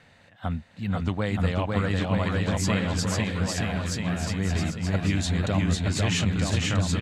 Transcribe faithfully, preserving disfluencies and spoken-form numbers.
And, you know, and the way and they the operate, the way they operate, really abusing a dominant position.